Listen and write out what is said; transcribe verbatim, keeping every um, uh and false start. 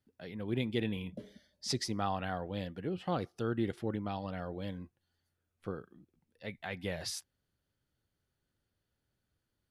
uh, you know, we didn't get any sixty mile an hour wind, but it was probably thirty to forty mile an hour wind for, I, I guess.